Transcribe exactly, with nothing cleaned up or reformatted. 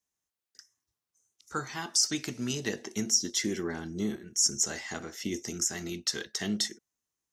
Perhaps we could meet at the Institute around noon, since I have a few things I need to attend to.